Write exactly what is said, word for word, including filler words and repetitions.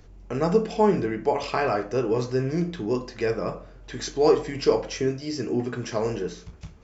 Another point the report highlighted was the need to work together to exploit future opportunities and overcome challenges.